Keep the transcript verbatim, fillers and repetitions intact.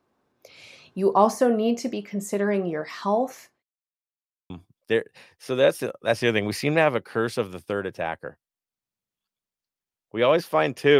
You also need to be considering your health. There, so that's the, that's the other thing. We seem to have a curse of the third attacker. We always find two.